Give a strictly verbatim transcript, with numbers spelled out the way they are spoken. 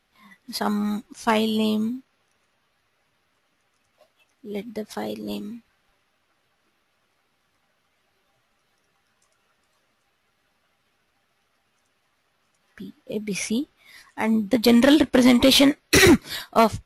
some file name. Let the file name be A B C, and the general representation of